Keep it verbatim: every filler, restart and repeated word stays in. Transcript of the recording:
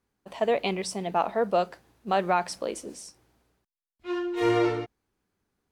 with Heather Anderson about her book, Mud Rocks Blazes.